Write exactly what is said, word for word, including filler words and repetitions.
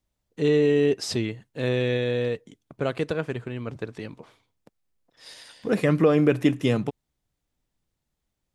Eh, sí. Eh, y- ¿pero a qué te refieres con invertir tiempo? Por ejemplo, invertir tiempo